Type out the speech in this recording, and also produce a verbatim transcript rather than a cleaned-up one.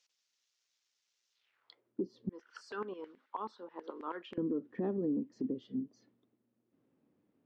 The Smithsonian also has a large number of traveling exhibitions.